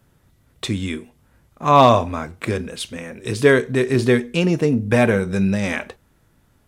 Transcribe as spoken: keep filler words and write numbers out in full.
to you. Oh my goodness, man. Is there, is there anything better than that?